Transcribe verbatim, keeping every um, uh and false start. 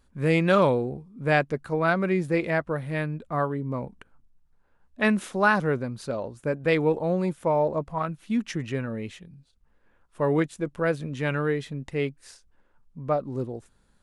They know that the calamities they apprehend are remote, and flatter themselves that they will only fall upon future generations, for which the present generation takes but little.